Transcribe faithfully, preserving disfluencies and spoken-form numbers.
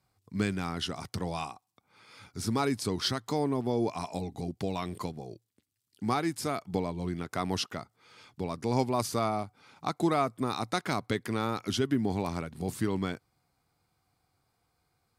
Ménage à trois s Maricou Šakónovou a Olgou Polankovou. Marica bola Lolina kamoška. Bola dlhovlasá, akurátna a taká pekná, že by mohla hrať vo filme.